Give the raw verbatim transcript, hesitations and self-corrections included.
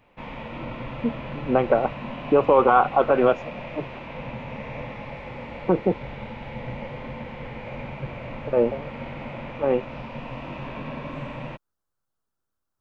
なんか、予想が当たりましたね。はい。はい。